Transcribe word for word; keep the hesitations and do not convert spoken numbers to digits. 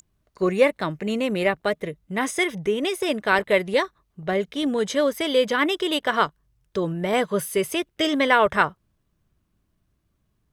Courier company ने मेरा पत्र न सिर्फ देने से इनकार कर दिया बल्कि मुझे उसे ले जाने के लिए कहा तो मैं गुस्से से तिलमिला उठा।